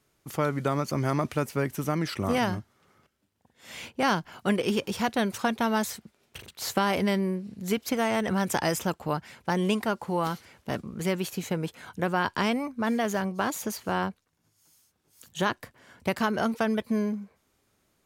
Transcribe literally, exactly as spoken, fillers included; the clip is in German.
Fall wie damals am Hermannplatz wäre ich zusammengeschlagen. Ja, ne? Ja, und ich, ich hatte einen Freund damals, es war in den siebziger Jahren im Hans-Eisler-Chor, war ein linker Chor, war sehr wichtig für mich. Und da war ein Mann, der sang Bass, das war Jacques, der kam irgendwann mit einem